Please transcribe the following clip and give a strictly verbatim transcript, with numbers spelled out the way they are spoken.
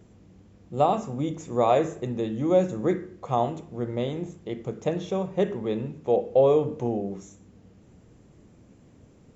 Last week's rise in the U S rig count remains a potential headwind for oil bulls.